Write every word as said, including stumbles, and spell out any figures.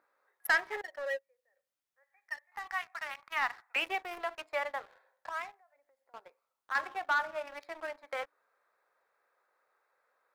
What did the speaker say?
సంచలన వ్యాఖ్యలు చేశారు. అంటే ఖచ్చితంగా ఇప్పుడు ఎన్టీఆర్ బీజేపీలోకి చేరడం ఖాయంగా వినిపిస్తోంది. అందుకే బాలయ్య ఈ విషయం గురించి